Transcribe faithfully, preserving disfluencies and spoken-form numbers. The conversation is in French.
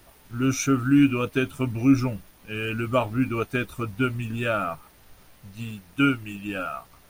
Le chevelu doit être Brujon, et le barbu doit être deux milliards, dit deux milliards.